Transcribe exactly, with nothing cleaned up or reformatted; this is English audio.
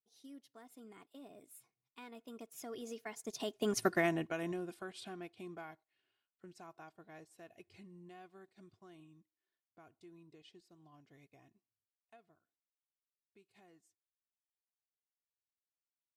huge blessing that is. And I think it's so easy for us to take things for granted. But I know the first time I came back from South Africa, I said, I can never complain about doing dishes and laundry again, ever. Because